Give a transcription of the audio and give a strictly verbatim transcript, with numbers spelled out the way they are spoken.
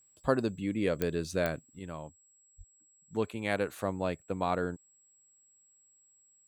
part of the beauty of it is that, you know, looking at it from like the modern